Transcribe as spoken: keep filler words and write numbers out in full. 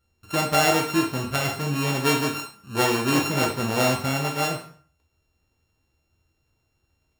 Jump out at you from past Indiana visits were recent or from a long time ago?